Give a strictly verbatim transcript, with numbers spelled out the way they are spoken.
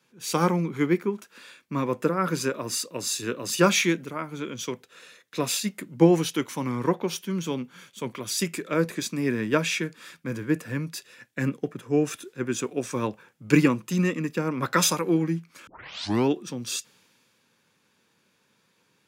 sarong gewikkeld, maar wat dragen ze als, als, als jasje? Dragen ze een soort klassiek bovenstuk van een rokkostuum, zo'n, zo'n klassiek uitgesneden jasje met een wit hemd. En op het hoofd hebben ze ofwel brillantine in het jaar, macassarolie, wel zo'n